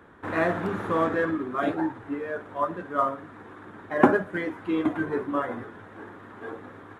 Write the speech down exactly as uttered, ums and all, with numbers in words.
As he saw them lying there on the ground, another phrase came to his mind.